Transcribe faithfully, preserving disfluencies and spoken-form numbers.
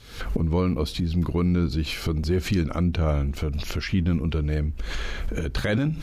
und wollen aus diesem Grunde sich von sehr vielen Anteilen von verschiedenen Unternehmen äh, trennen.